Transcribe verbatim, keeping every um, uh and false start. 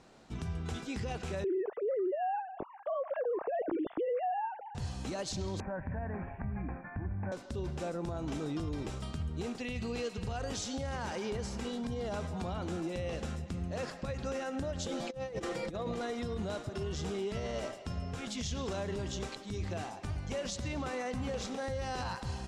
Пятихатка. Я очнулся старости, пустоту карманную. Интригует барышня, если не обманывает. Эх, пойду я ноченькой, темною на прежнее, причешу ларечек тихо, где ж ты, моя нежная?